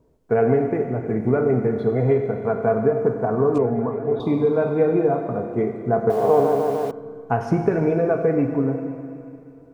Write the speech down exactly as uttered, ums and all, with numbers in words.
Realmente las películas, la intención es esa, tratar de aceptarlo lo más posible en la realidad para que la persona, así termine la película,